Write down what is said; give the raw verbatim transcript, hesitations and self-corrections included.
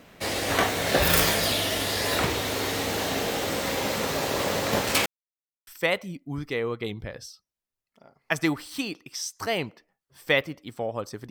Fattig udgave af Game Pass. Ja. Altså det er jo helt ekstremt fattigt i forhold til, fordi